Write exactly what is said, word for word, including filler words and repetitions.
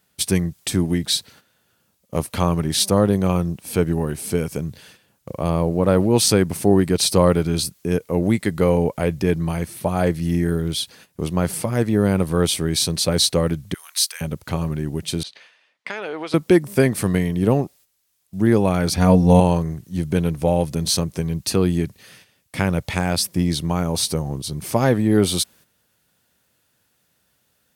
interesting two weeks of comedy starting on February fifth. And uh, what I will say before we get started is it, a week ago I did my five years. It was my five-year anniversary since I started doing stand-up comedy, which is kind of, it was a big thing for me. And you don't realize how long you've been involved in something until you kind of pass these milestones. And five years is